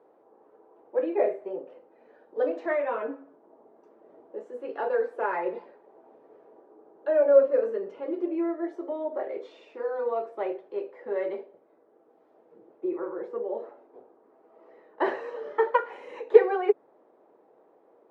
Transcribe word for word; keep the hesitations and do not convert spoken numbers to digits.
What do you guys think? Let me try it on. This is the other side. I don't know if it was intended to be reversible, but it sure looks like it could be reversible. Kimberly